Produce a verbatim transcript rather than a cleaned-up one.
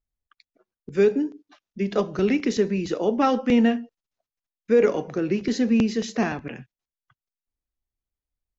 Wurden dy't op gelykense wize opboud binne, wurde op gelykense wize stavere.